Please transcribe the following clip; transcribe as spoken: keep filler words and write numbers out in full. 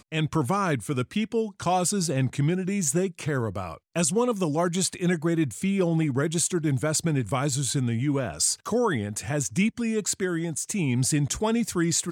and provide for the people, causes, and communities they care about. As one of the largest integrated fee-only registered investment advisors in the U S, Corient has deeply experienced teams in twenty-three